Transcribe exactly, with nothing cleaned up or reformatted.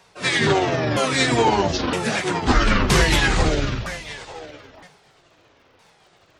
Heroes that can bring it home.